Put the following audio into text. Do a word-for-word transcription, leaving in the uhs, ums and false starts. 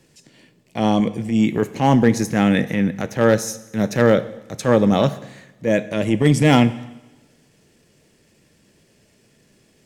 Um, the Rav Palm brings this down in, in Ataras, in Atara, Atara Lamelech, that uh, he brings down